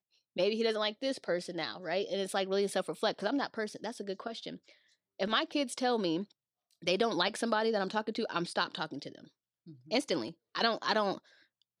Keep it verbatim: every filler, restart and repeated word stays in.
Maybe he doesn't like this person now, right? And it's like really self-reflect, because I'm that person. That's a good question. If my kids tell me they don't like somebody that I'm talking to, I'm stop talking to them mm-hmm. instantly. I don't, I don't,